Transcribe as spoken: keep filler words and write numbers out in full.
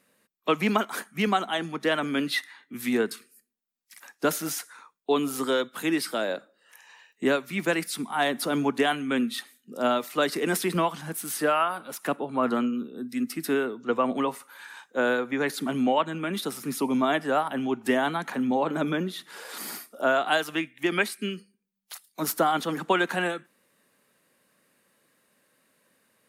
Und wie man, wie man ein moderner Mönch wird. Das ist unsere Predigtreihe. Ja, wie werde ich zum ein, zu einem modernen Mönch? Äh, vielleicht erinnerst du dich noch, letztes Jahr, es gab auch mal dann den Titel, da war im Urlaub, äh, wie werde ich zum einem mordenden Mönch? Das ist nicht so gemeint, ja, ein moderner, kein mordender Mönch. Äh, also wir, wir möchten uns da anschauen. Ich habe heute keine